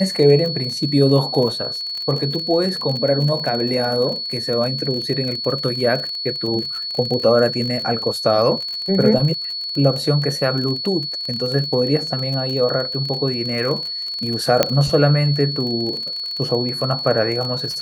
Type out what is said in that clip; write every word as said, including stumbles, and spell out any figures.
Tienes que ver en principio dos cosas, porque tú puedes comprar uno cableado que se va a introducir en el puerto jack que tu computadora tiene al costado, pero Ujú. también la opción que sea Bluetooth, entonces podrías también ahí ahorrarte un poco de dinero y usar no solamente tu- tus audífonos para, digamos,